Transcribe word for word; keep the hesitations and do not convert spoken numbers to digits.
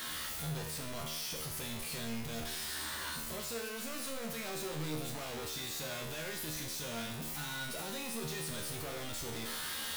not so much, I think. And uh, also, there's also one thing I was aware of as well, which is uh, there is this concern, and I think it's legitimate, to be quite honest with you,